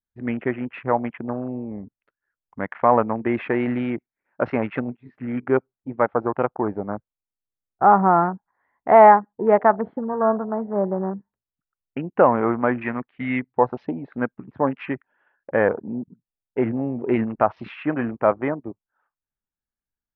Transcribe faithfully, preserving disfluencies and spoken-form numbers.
Simplesmente a gente realmente não, como é que fala? Não deixa ele, assim, a gente não desliga e vai fazer outra coisa, né? Aham. É, e acaba estimulando mais ele, né? Então, eu imagino que possa ser isso, né? Principalmente, é, n- ele não, ele não tá assistindo, ele não tá vendo,